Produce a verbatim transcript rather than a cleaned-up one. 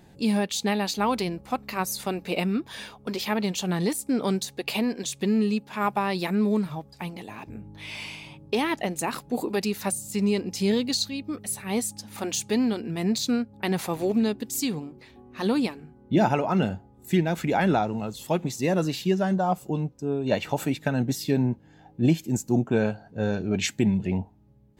Ihr hört Schneller Schlau, den Podcast von P M, und ich habe den Journalisten und bekennenden Spinnenliebhaber Jan Mohnhaupt eingeladen. Er hat ein Sachbuch über die faszinierenden Tiere geschrieben. Es heißt Von Spinnen und Menschen, eine verwobene Beziehung. Hallo Jan. Ja, hallo Anne. Vielen Dank für die Einladung. Also es freut mich sehr, dass ich hier sein darf und äh, ja, ich hoffe, ich kann ein bisschen Licht ins Dunkel äh, über die Spinnen bringen.